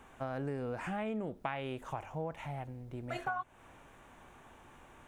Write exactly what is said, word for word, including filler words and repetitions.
หรือให้หนูไปขอโทษแทนดีไหมคะไม่ต้อง